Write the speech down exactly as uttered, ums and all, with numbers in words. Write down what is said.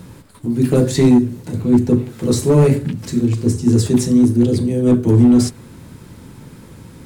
Obvykle při takovýchto proslovech příležitosti zasvěcení zdůrazňujeme povinnost